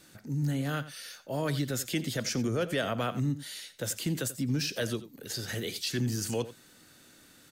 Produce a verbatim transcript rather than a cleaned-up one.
naja, oh, hier das Kind, ich habe schon gehört, wer, aber mh, das Kind, das die Misch, also es ist halt echt schlimm, dieses Wort